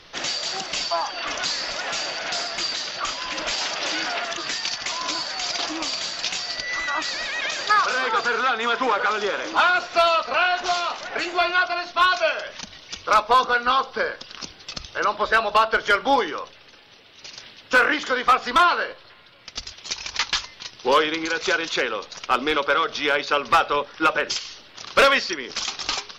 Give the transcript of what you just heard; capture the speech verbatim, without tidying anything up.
Prego per l'anima tua, cavaliere. Basta, tregua! Ringuainate le spade! Tra poco è notte e non possiamo batterci al buio. C'è il rischio di farsi male. Puoi ringraziare il cielo. Almeno per oggi hai salvato la pelle. Bravissimi!